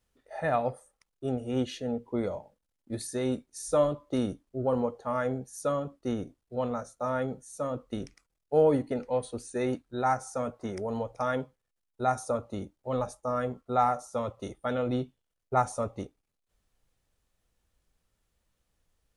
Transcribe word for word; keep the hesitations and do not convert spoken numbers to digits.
health in Haitian Creole. You say santé one more time, santé one last time, santé. Or you can also say la santé one more time, la santé one last time, la santé. Finally, la santé.